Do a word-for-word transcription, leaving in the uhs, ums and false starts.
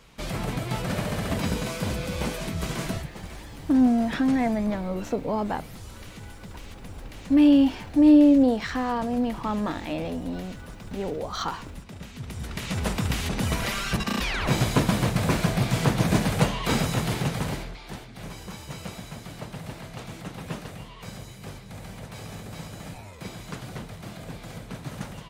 อืมข้างในมันยังรู้สึกว่าแบบไม่ไม่มีค่าไม่มีความหมายอะไรอย่างนี้อยู่อะค่ะ